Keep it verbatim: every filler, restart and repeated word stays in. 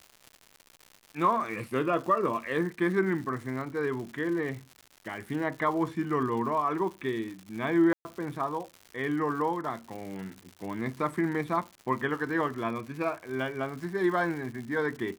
No, estoy de acuerdo. Es que eso es lo impresionante de Bukele, que al fin y al cabo sí lo logró. Algo que nadie hubiera pensado, él lo logra con, con esta firmeza, porque es lo que te digo, la noticia, la, la noticia iba en el sentido de que